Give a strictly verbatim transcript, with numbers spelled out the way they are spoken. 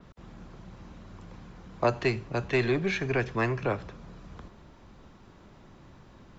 а ты а ты любишь играть в майнкрафт?